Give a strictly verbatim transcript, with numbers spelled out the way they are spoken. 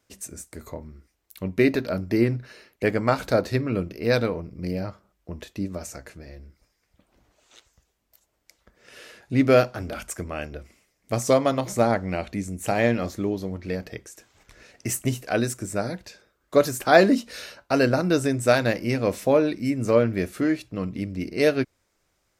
nichts ist gekommen. Und betet an den, der gemacht hat Himmel und Erde und Meer und die Wasserquellen. Liebe Andachtsgemeinde, was soll man noch sagen nach diesen Zeilen aus Losung und Lehrtext? Ist nicht alles gesagt? Gott ist heilig, alle Lande sind seiner Ehre voll, ihn sollen wir fürchten und ihm die Ehre